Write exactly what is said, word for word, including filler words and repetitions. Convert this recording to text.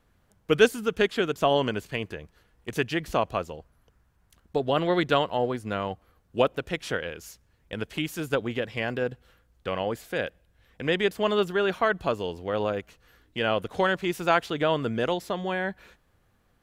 But this is the picture that Solomon is painting. It's a jigsaw puzzle, but one where we don't always know what the picture is, and the pieces that we get handed don't always fit. And maybe it's one of those really hard puzzles where, like, you know, the corner pieces actually go in the middle somewhere,